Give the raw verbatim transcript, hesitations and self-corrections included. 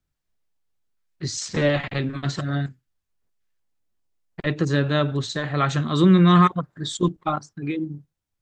الساحل مثلا. حتة زي دهب والساحل، عشان أظن إن أنا هعرف الصوت بتاع استجم.